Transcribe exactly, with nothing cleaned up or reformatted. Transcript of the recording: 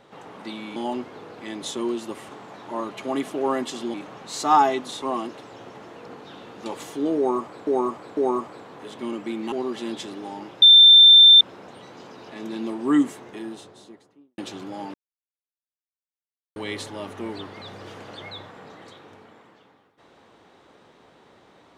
The long, and so is the are twenty-four inches long. Sides front. The floor or or is going to be nine quarters inches long, and then the roof is sixteen inches long. Waste left over.